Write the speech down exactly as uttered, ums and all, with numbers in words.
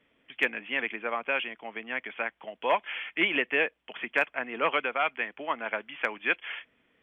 canadien avec les avantages et inconvénients que ça comporte. Et il était, pour ces quatre années-là, redevable d'impôts en Arabie saoudite.